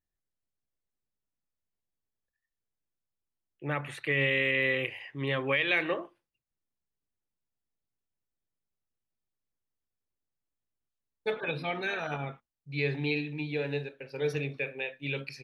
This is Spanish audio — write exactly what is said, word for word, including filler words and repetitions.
No, pues que mi abuela, ¿no? Una persona a diez mil millones de personas en internet y lo que se